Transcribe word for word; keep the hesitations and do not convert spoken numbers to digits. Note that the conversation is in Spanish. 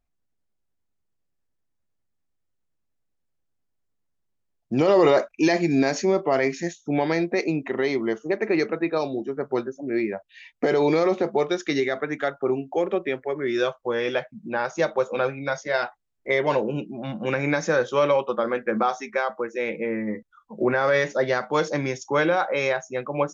No, la verdad, la gimnasia me parece sumamente increíble. Fíjate que yo he practicado muchos deportes en mi vida, pero uno de los deportes que llegué a practicar por un corto tiempo de mi vida fue la gimnasia, pues una gimnasia, eh, bueno, un- un- una gimnasia de suelo totalmente básica, pues eh, eh, una vez allá, pues en mi escuela eh, hacían como